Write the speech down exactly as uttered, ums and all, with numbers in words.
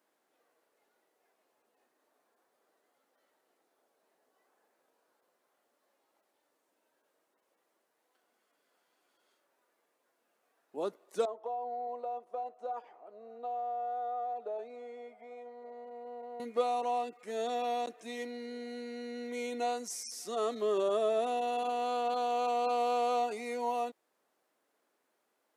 واتقوا لفتحنا عليهم بركات من السماء